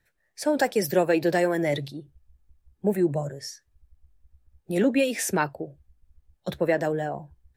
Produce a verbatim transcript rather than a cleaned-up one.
Są takie zdrowe i dodają energii, mówił Borys. Nie lubię ich smaku, odpowiadał Leo.